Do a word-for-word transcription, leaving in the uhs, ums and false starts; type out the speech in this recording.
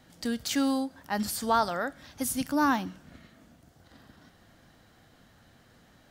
to chew and swallow has declined.